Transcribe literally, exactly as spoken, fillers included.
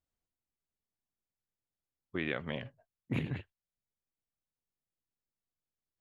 Uy, Dios mío.